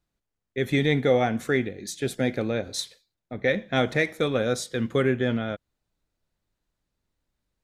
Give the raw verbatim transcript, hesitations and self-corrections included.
if you didn't go on free days. Just make a list. Okay, now take the list and put it in a